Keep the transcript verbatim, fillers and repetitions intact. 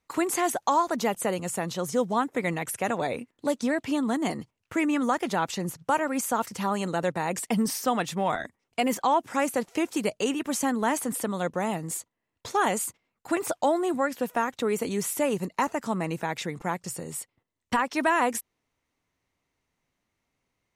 Quince has all the jet-setting essentials you'll want for your next getaway, like European linen, premium luggage options, buttery soft Italian leather bags, and so much more. And is all priced at fifty to eighty percent less than similar brands. Plus, Quince only works with factories that use safe and ethical manufacturing practices. Pack your bags